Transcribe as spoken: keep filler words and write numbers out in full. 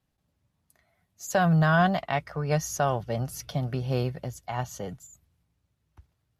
Some non-aqueous solvents can behave as acids.